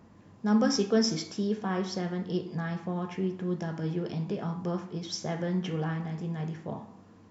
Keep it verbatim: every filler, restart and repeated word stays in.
number sequence is T five seven eight nine four three two W and date of birth is seven July nineteen ninety four